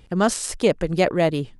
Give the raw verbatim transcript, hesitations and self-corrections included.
I must skip and get ready.